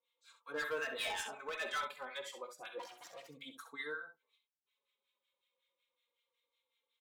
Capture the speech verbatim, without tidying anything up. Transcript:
whatever that is. Yeah. And the way that John Karen Mitchell looks at it, I can be queer